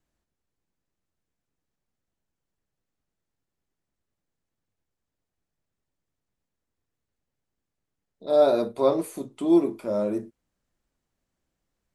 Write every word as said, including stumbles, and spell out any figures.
Ah, plano futuro, cara.